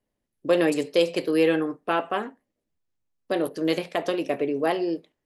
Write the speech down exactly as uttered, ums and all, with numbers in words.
Bueno, y ustedes que tuvieron un papa, bueno, tú no eres católica, pero igual